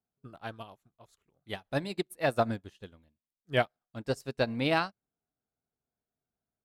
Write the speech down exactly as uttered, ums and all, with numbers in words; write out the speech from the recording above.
einmal auf, aufs Klo. Ja, bei mir gibt es eher Sammelbestellungen. Ja. Und das wird dann mehr